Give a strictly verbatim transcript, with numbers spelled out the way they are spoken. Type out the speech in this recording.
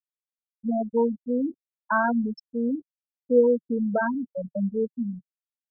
Yagoji, R. Misty, Phil Timban, and Andrew King.